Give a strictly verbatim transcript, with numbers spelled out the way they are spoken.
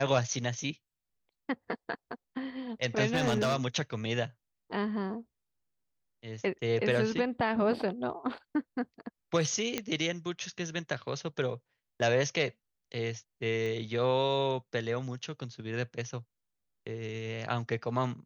algo así nací. Entonces me Bueno, mandaba eso- mucha comida. ajá. E- Este, Eso pero es sí, ventajoso, ¿no? pues sí, dirían muchos que es ventajoso, pero la verdad es que este, yo peleo mucho con subir de peso. Eh, aunque coma